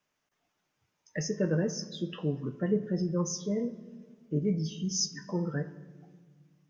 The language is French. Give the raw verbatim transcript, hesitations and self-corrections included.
À cette adresse se trouvent le palais présidentiel et l'édifice du Congrès.